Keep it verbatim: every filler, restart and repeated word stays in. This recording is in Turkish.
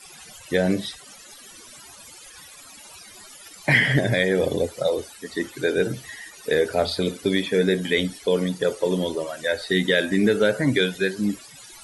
Yani eyvallah, sağ olasın. Teşekkür ederim. Ee, karşılıklı bir şöyle brainstorming yapalım o zaman. Ya şey geldiğinde zaten gözlerinin